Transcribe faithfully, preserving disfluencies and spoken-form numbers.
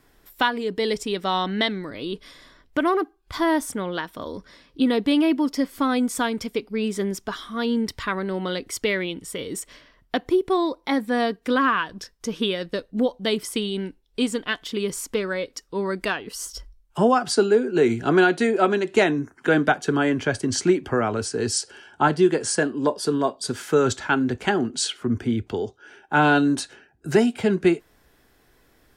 fallibility of our memory, but on a personal level, you know, being able to find scientific reasons behind paranormal experiences, are people ever glad to hear that what they've seen isn't actually a spirit or a ghost? Oh, absolutely. I mean, I do. I mean, again, going back to my interest in sleep paralysis, I do get sent lots and lots of first-hand accounts from people, and they can be